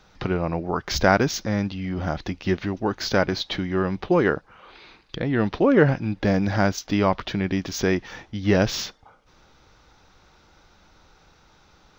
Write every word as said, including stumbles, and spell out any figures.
put it on a work status, and you have to give your work status to your employer. Okay, your employer then has the opportunity to say, yes,